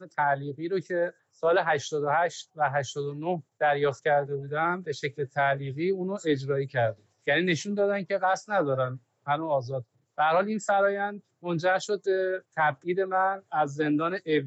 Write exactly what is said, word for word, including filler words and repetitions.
تعلیقی رو که سال هشتاد و هشت و هشتاد و نه دریافت کرده بودن به شکل تعلیقی اونو اجرایی کردن، یعنی نشون دادن که قصد ندارن منو آزاد. به هر حال این فرآیند منجر شد به تبعید من از زندان